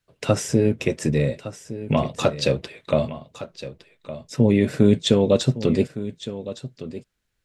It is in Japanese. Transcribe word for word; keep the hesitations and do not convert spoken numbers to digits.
多数決で、多数まあ、決勝っちゃうで、というか、まあ、勝っちゃうというか、そういう風潮がちょっとで、そういう風潮がちょっとで